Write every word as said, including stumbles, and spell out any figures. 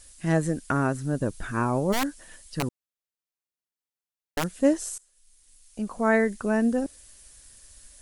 Hasn't Ozma the power to surface? Inquired Glinda.